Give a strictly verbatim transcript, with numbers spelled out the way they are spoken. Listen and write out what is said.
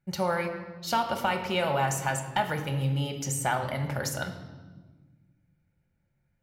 Inventory, Shopify P O S has everything you need to sell in person.